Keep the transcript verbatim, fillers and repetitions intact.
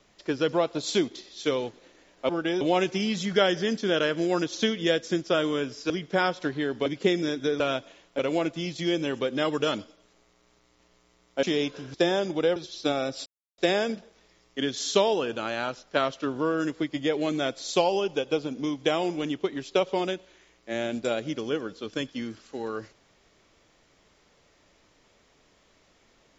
because I brought the suit. So I wanted to ease you guys into that. I haven't worn a suit yet since I was lead pastor here, but I became the, the uh, but I wanted to ease you in there, but now we're done. I appreciate stand, whatever uh, stand. It is solid. I asked Pastor Vern if we could get one that's solid, that doesn't move down when you put your stuff on it, and uh, he delivered. So thank you for